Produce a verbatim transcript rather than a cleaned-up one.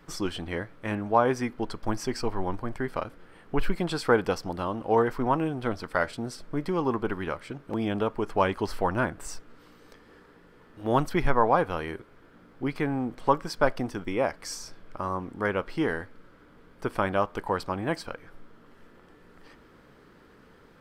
solution here, and y is equal to zero point six over one point three five, which we can just write a decimal down, or if we want it in terms of fractions, we do a little bit of reduction, and we end up with y equals four ninths. Once we have our y value, we can plug this back into the x um, right up here to find out the corresponding x value.